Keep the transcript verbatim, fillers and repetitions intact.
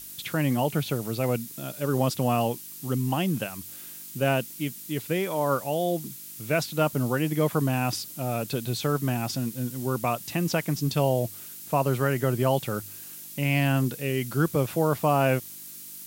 training altar servers, I would uh, every once in a while remind them that if if they are all vested up and ready to go for mass, uh, to, to serve mass, and, and we're about ten seconds until Father's ready to go to the altar, and a group of four or five